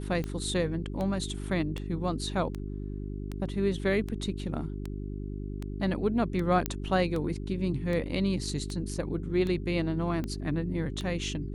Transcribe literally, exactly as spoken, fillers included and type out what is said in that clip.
faithful servant, almost a friend, who wants help, but who is very particular, and it would not be right to plague her with giving her any assistance that would really be an annoyance and an irritation.